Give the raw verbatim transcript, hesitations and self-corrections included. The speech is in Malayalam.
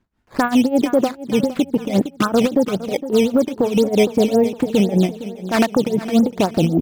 സാങ്കേതികത വികസിപ്പിക്കാൻ അറുപത് തൊട്ട് എഴുപത് കോടി വരെ ചെലവഴിച്ചിട്ടുണ്ടെന്ന് കണക്കുകൾ ചൂണ്ടിക്കാട്ടുന്നു.